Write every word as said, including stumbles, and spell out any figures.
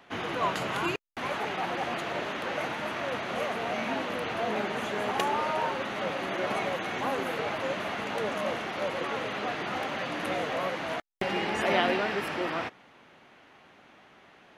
Yeah, we want this school.